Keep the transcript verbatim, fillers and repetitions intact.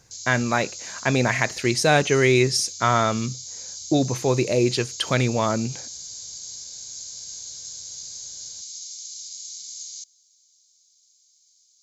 And like, I mean, I had three surgeries, um, all before the age of twenty-one.